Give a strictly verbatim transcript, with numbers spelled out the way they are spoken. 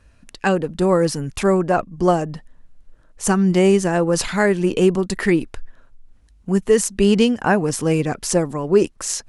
out of doors and throwed up blood. Some days I was hardly able to creep. With this beating I was laid up several weeks.